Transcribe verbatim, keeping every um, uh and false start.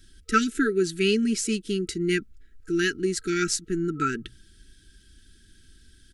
Telford was vainly seeking to nip Gellatley's gossip in the bud.